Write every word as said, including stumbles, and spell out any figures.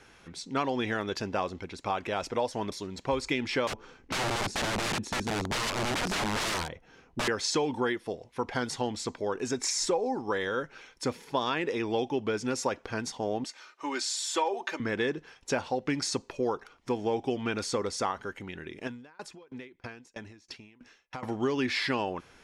Not only here on the ten thousand Pitches podcast, but also on the Saloons postgame show. We are so grateful for Pence Homes support. Is it so rare to find a local business like Pence Homes who is so committed to helping support the local Minnesota soccer community? And that's what Nate Pence and his team have really shown